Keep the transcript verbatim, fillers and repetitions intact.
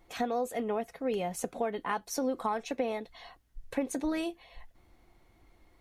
Kennels in North Korea supported absolute contraband, principally